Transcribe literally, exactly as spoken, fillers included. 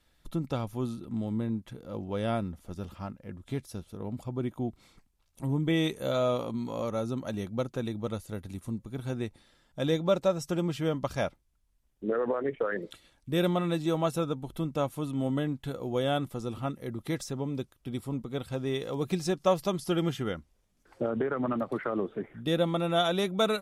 پښتون تحفظ موومېنټ ویان فضل خان ایډوکیټ صاحب سره هم خبرې کوو. هم به راځم علي اکبر ته. علي اکبر سره ټلیفون پکې خده. علي اکبر تاسو ستړي مشوي هم په خیر. مهرباني شاین. ډیر مننه جی. او ما سره د پښتون تحفظ موومېنټ ویان فضل خان ایډوکیټ صاحب هم د ټلیفون پکې خده. وکیل صاحب تاسو هم ستړي مشوي. ډیر مننه، خوشاله اوسئ. ډیر مننه. علي اکبر